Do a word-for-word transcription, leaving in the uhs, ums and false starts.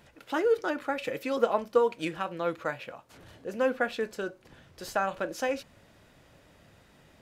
Play with no pressure. If you're the underdog, you have no pressure. There's no pressure to, to stand up and say...